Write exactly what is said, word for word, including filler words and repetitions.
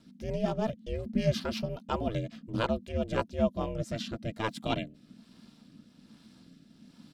তিনি আবার ইউপিএ শাসন আমলে ভারতীয় জাতীয় কংগ্রেসের সাথে কাজ করেন।